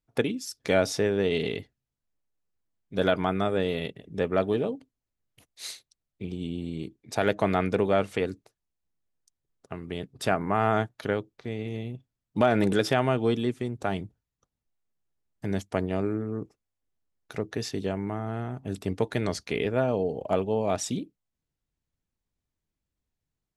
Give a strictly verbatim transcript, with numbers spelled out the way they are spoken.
actriz que hace de, de la hermana de, de Black Widow y sale con Andrew Garfield también. Se llama, creo que, bueno, en inglés se llama We Live in Time. En español creo que se llama El tiempo que nos queda o algo así.